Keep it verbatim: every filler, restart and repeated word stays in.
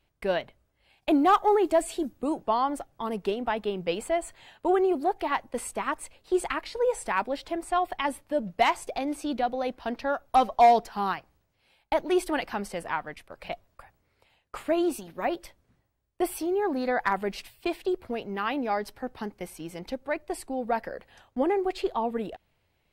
Good. And not only does he boot bombs on a game-by-game basis, but when you look at the stats, he's actually established himself as the best N C double A punter of all time, at least when it comes to his average per kick. Crazy, right? The senior leader averaged fifty point nine yards per punt this season to break the school record, one in which he already